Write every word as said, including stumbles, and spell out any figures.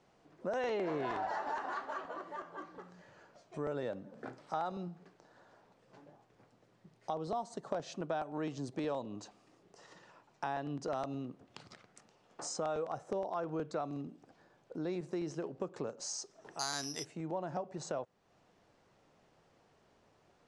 Hey! Brilliant. Um, I was asked a question about Regions Beyond, and um, so I thought I would um, leave these little booklets, and if you want to help yourself,